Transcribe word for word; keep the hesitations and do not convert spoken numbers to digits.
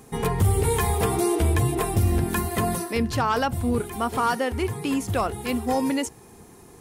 మేము చాలా పూర్. మా ఫాదర్ది టీ స్టాల్. నేను హోమ్ మినిస్టర్